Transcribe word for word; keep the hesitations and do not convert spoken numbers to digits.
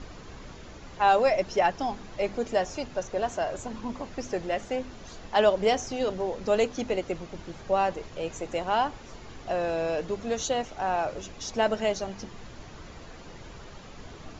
Ah ouais, et puis attends, écoute la suite parce que là, ça, ça va encore plus te glacer. Alors, bien sûr, bon, dans l'équipe, elle était beaucoup plus froide, et etc. Euh, donc, le chef a, je je l'abrège un petit